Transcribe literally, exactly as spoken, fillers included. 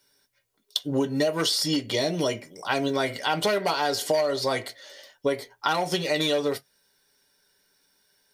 would never see again. Like, I mean, like, I'm talking about as far as, like, like, I don't think any other